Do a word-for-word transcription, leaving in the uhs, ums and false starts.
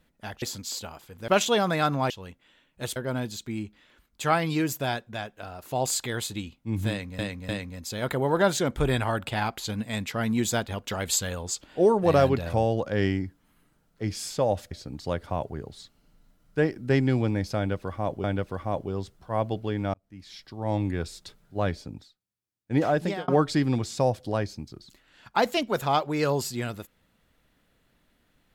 actually stuff, especially on the unlikely. They're going to just be try and use that that uh, false scarcity mm-hmm. thing, thing, thing, and say, okay, well, we're just going to put in hard caps and, and try and use that to help drive sales. Or what and, I would uh, call a a soft license, like Hot Wheels. They they knew when they signed up for Hot signed up for Hot Wheels, probably not the strongest license, and I think yeah. it works even with soft licenses. I think with Hot Wheels, you know, the